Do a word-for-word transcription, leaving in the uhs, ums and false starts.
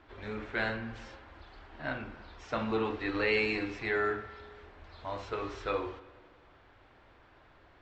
new friends, and some little delay is here also, so